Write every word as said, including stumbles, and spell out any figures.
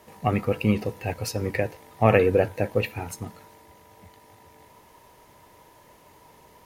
Amikor kinyitották a szemüket, arra ébredtek, hogy fáznak.